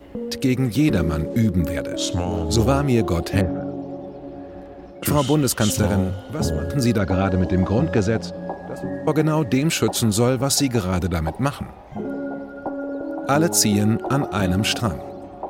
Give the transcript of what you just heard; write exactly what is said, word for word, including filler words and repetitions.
gegen jedermann üben werde. So wahr mir Gott helfe. Frau Bundeskanzlerin, was machen Sie da gerade mit dem Grundgesetz, das vor genau dem schützen soll, was Sie gerade damit machen? Alle ziehen an einem Strang.